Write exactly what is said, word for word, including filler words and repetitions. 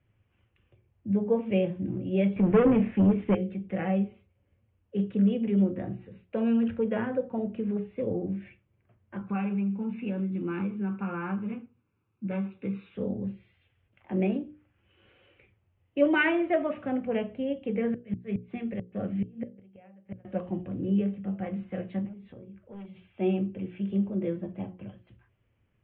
do governo. E esse benefício, ele te traz equilíbrio e mudanças. Tome muito cuidado com o que você ouve. Aquário vem confiando demais na palavra das pessoas. Amém? E o mais, eu vou ficando por aqui. Que Deus abençoe sempre a tua vida. Obrigada pela tua companhia. Que Papai do Céu te abençoe. Hoje, sempre. Fiquem com Deus. Até a próxima.